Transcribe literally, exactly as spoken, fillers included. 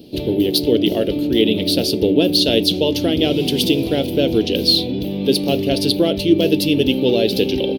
where we explore the art of creating accessible websites while trying out interesting craft beverages. This podcast is brought to you by the team at Equalize Digital.